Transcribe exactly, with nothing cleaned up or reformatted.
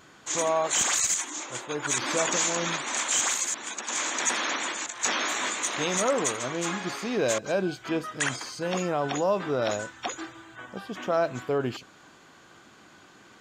Cross. Let's wait for the second one. Game over. I mean, you can see that. That is just insane. I love that. Let's just try it in thirty shots.